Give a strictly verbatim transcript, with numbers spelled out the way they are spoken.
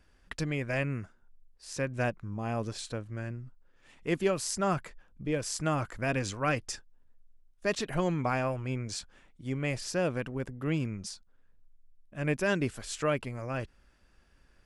to me then, said that mildest of men, if your snark be a snark, that is right. Fetch it home by all means, you may serve it with greens, and it's handy for striking a light.